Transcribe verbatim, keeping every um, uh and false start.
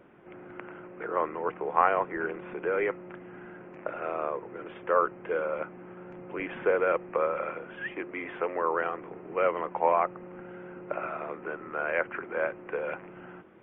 They're on North Ohio here in Sedalia. Uh, we're going to start, uh, we've set up, uh, should be somewhere around eleven o'clock. Uh, then uh, after that, uh,